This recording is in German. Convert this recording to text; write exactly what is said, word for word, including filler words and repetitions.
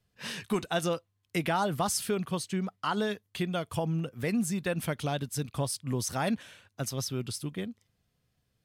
Gut, also egal was für ein Kostüm, alle Kinder kommen, wenn sie denn verkleidet sind, kostenlos rein. Als was würdest du gehen?